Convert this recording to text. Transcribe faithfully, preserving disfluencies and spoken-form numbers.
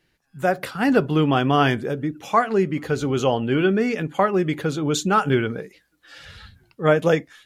that kind of blew my mind, partly because it was all new to me and partly because it was not new to me. Right. Like